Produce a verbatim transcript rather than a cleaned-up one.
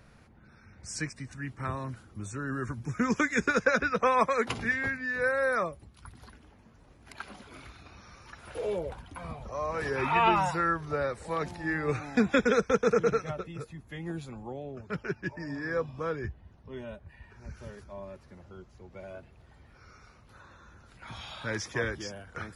sixty-three pound Missouri River Blue. Look at that dog, dude, yeah. Oh, oh yeah, you ah. deserve that. Fuck oh. you. Dude, got these two fingers and rolled. Oh. Yeah, buddy. Look at that. That's already, oh, that's gonna hurt so bad. Nice catch. Yeah.